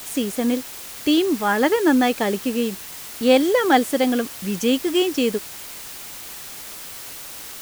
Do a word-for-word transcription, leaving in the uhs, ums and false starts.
സീസണിൽ ടീം വളരെ നന്നായി കളിക്കുകയും എല്ലാ മത്സരങ്ങളും വിജയിക്കുകയും ചെയ്തു.